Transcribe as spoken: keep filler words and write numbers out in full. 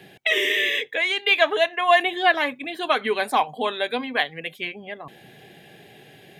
ก็ยินดีกับเพื่อนด้วยนี่คืออะไรนี่คือแบบอยู่กันสองคนแล้วก็มีแหวนอยู่ในเค้กอย่างเงี้ยเหรอ